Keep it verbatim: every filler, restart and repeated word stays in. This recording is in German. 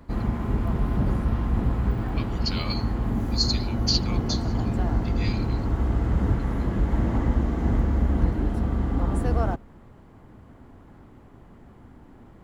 Abuja ist die Hauptstadt von Nigeria.